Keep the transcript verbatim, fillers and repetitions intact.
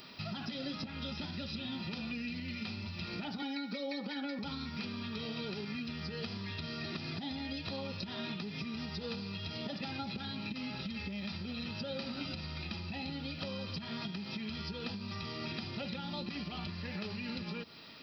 I feel it sounds just like a symphony. That's why I go about a rock and roll music. Any old time you choose it. It's got a backbeat you can't lose it. Any old time you choose it. There's gotta be rock and roll music.